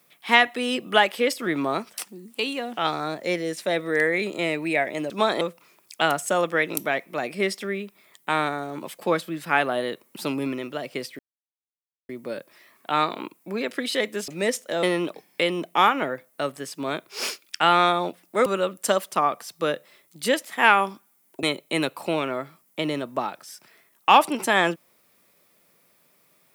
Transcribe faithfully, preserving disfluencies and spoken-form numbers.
Happy Black History Month. Yeah. Uh, it is February, and we are in the month of uh, celebrating Black, Black History. Um, of course, we've highlighted some women in Black history, but um, we appreciate this midst of, in, in honor of this month. Um, we're a bit of tough talks, but just how in, in a corner and in a box. Oftentimes,